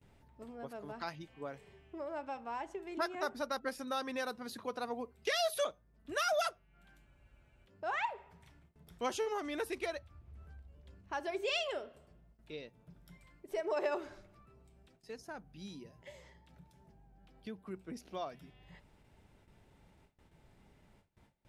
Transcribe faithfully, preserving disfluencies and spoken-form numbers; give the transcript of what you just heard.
Vamos lá, Posso babá. ficar rico agora. Vamos lá, babá, ovelhinha. Mas tá, você tá pensando na mineira pra ver se encontrava algum... Que isso? Não! Oi? Eu achei uma mina sem querer. Razorzinho? Que? Você morreu. Você sabia que o Creeper explode?